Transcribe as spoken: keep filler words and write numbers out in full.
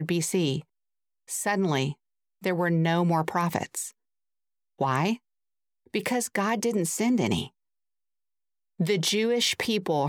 B C, suddenly there were no more prophets. Why? Because God didn't send any. The Jewish people